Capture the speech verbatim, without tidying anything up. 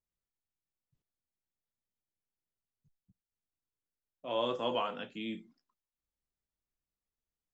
اه طبعا اكيد.